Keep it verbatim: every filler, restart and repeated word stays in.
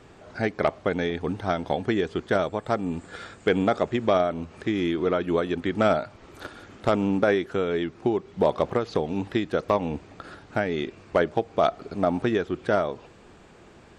ให้กลับไปในหนทางของพระเยซูเจ้าเพราะท่านเป็นนักอภิบาลที่เวลาอยู่อาร์เจนตินาท่านได้เคยพูดบอกกับพระสงฆ์ที่จะต้องให้ไปพบปะนำพระเยซูเจ้า